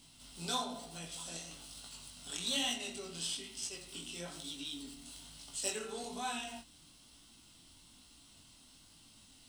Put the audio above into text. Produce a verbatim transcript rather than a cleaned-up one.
Non, mes frères, rien n'est au-dessus de cette liqueur divine. C'est le bon vin.